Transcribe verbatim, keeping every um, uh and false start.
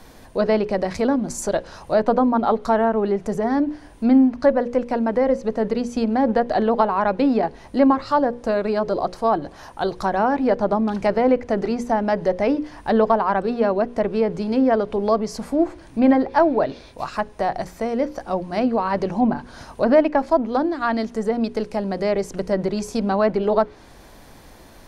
وذلك داخل مصر. ويتضمن القرار الالتزام من قبل تلك المدارس بتدريس مادة اللغة العربية لمرحلة رياض الأطفال. القرار يتضمن كذلك تدريس مادتي اللغة العربية والتربية الدينية لطلاب الصفوف من الأول وحتى الثالث أو ما يعادلهما، وذلك فضلا عن التزام تلك المدارس بتدريس مواد اللغة